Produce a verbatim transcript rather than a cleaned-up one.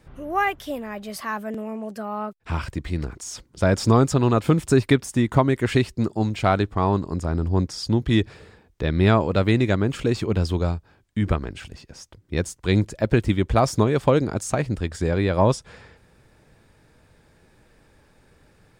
Why can't I just have a normal dog? Ach, die Peanuts. Seit neunzehnhundertfünfzig gibt's die Comicgeschichten um Charlie Brown und seinen Hund Snoopy, der mehr oder weniger menschlich oder sogar übermenschlich ist. Jetzt bringt Apple T V Plus neue Folgen als Zeichentrickserie raus.